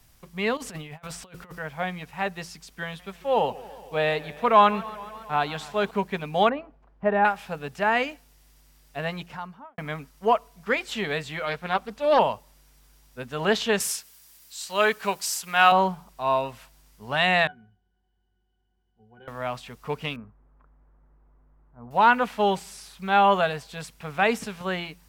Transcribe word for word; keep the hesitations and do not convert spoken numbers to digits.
cook meals and you have a slow cooker at home, you've had this experience before where you put on uh, your slow cook in the morning, head out for the day, and then you come home. And what greets you as you open up the door? The delicious slow cook smell of lamb or whatever else you're cooking. A wonderful smell that is just pervasively